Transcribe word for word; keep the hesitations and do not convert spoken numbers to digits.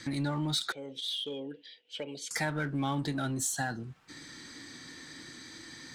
an enormous curved sword from a scabbard mounted on his saddle.